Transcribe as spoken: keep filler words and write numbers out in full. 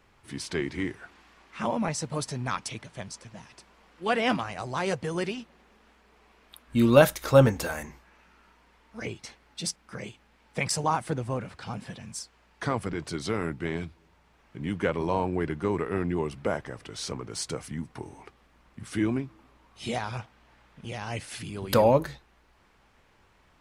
if you stayed here. How am I supposed to not take offense to that? What am I, a liability? You left Clementine. Great. Just great. Thanks a lot for the vote of confidence. Confidence is earned, Ben. And you've got a long way to go to earn yours back after some of the stuff you've pulled. You feel me? Yeah. Yeah, I feel you. Dog?